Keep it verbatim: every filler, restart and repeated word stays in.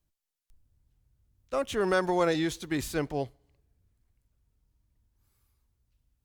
Don't you remember when it used to be simple?